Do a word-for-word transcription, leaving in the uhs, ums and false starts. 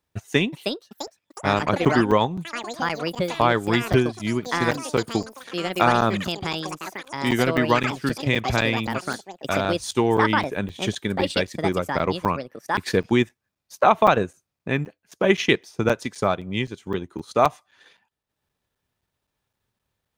I think. I think? Um, I, I could be wrong. By Reapers. By Reapers. You would see um, that's so cool. You're going to be running um, through campaigns. Uh, you're going to be running through campaigns, uh, stories, and it's just going to be basically like Battlefront, really cool except with starfighters and spaceships. So that's exciting news. It's really cool stuff.